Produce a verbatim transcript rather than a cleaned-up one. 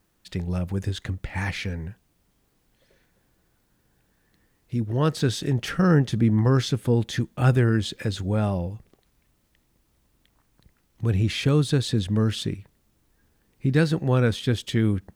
love, with his compassion. He wants us in turn to be merciful to others as well. When he shows us his mercy, he doesn't want us just to